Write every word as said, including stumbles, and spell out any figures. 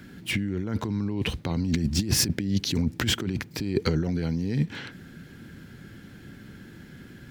Tu es l'un comme l'autre parmi les dix C P I qui ont le plus collecté euh, l'an dernier.